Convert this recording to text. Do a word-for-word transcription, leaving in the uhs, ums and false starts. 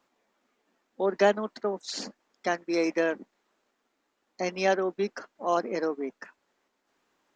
Organotrophs can be either anaerobic or aerobic.